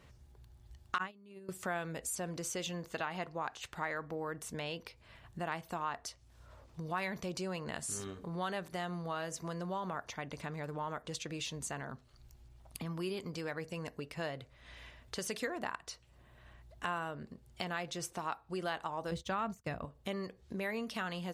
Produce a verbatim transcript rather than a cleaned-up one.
I knew from some decisions that I had watched prior boards make that I thought, why aren't they doing this? Mm. One of them was when the Walmart tried to come here, the Walmart distribution center. And we didn't do everything that we could to secure that. Um, and I just thought we let all those jobs go. And Marion County has